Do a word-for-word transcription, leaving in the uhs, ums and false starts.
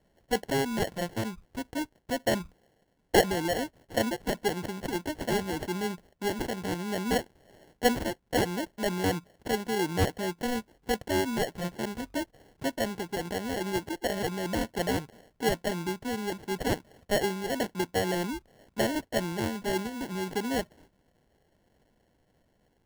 Phật tên lại tái sanh, thách thức, thất tân. Tại buổi lễ, Giám đốc Mặt trận Chính phủ Quốc gia Hồ Chí Minh Nguyễn Văn Thắng nhấn mạnh, tâm sắc tận nước đầm làm, tranh thủ mọi thời cơ, Phật tên lại tái sanh thách thức, quyết tâm thực hiện thắng lợi nghị quyết đại hội mười ba của Đảng của Tổng Bí thư Nguyễn Phú Trọng có ý nghĩa đặc biệt to lớn, đó là tầm năng với những định hướng chiến lược